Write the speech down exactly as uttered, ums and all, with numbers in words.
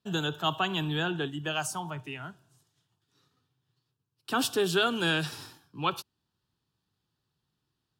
de notre campagne annuelle de Libération vingt et un. Quand j'étais jeune, euh, moi